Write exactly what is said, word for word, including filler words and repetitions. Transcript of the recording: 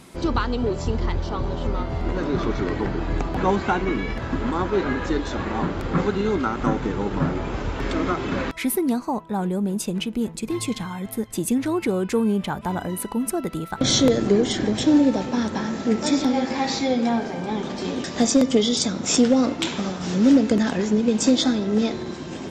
就把你母亲砍伤了是吗？那这个手指头动不了。高三那年，我妈为什么坚持不让？她不就又拿刀给了我妈了？十四年后，老刘没钱治病，决定去找儿子。几经周折，终于找到了儿子工作的地方。是刘刘胜利的爸爸，你接下来他是要怎样接？他现在就是想希望，呃，能不能跟他儿子那边见上一面。